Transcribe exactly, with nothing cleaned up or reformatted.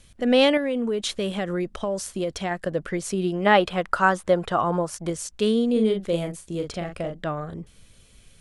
The manner in which they had repulsed the attack of the preceding night had caused them to almost disdain in advance the attack at dawn.